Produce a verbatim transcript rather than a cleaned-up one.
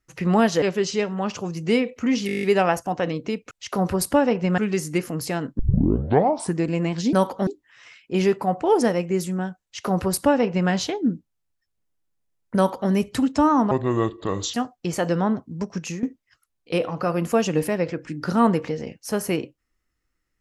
Puis moi, je réfléchis, moi, je trouve d'idées, plus j'y vais dans la spontanéité, plus je compose pas avec des mains, plus les idées fonctionnent. C'est de l'énergie. Donc, on... Et je compose avec des humains. Je compose pas avec des machines. Donc, on est tout le temps en mode adaptation. Et ça demande beaucoup de jus. Et encore une fois, je le fais avec le plus grand des plaisirs. Ça, c'est